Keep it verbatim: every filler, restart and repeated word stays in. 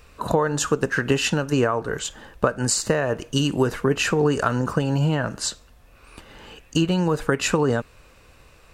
in accordance with the tradition of the elders, but instead eat with ritually unclean hands. Eating with ritually unclean